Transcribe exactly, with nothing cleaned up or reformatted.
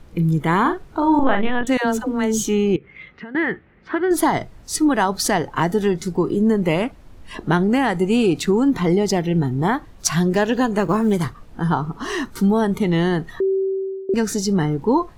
입니다. 어, 안녕하세요, 성만 씨. 저는 서른 살, 스물아홉 살 아들을 두고 있는데 막내 아들이 좋은 반려자를 만나 장가를 간다고 합니다. 부모한테는 신경 쓰지 말고